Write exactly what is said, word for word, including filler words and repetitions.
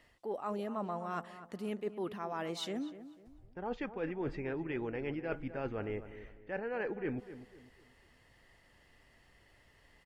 ကိုအောင်ရဲမောင်မောင်ကသတင်းပေးပို့ထားပါတယ်ရှင်။၂၀၀၈ဖွဲ့စည်းပုံအခြေခံဥပဒေကိုနိုင်ငံကြီးသားပြည်သားစွာနဲ့ပြဋ္ဌာန်းထားတဲ့ဥပဒေမူ